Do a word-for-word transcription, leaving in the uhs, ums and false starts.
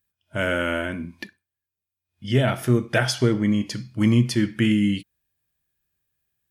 And yeah, I feel that's where we need to, we need to be